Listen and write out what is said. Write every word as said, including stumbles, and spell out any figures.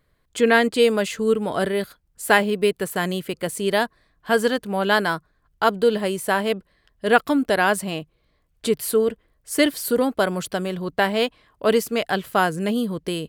چنانچہ مشہور مؤرخ صاحب تصانیف کثیرہ حضرت مولانا عبد الحی صاحب رقم طراز ہیں چت سور صرف سروں پر مشتمل ہوتا ہے اور اس میں الفاظ نہیں ہوتے۔